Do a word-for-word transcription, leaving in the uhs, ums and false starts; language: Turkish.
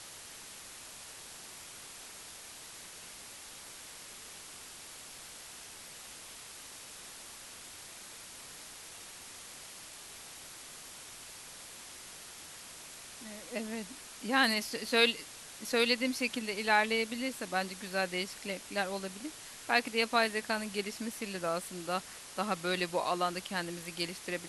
Evet. Yani sö- söyle, söylediğim şekilde ilerleyebilirse bence güzel değişiklikler olabilir. Belki de yapay zekanın gelişmesiyle de aslında daha böyle bu alanda kendimizi geliştirebiliriz.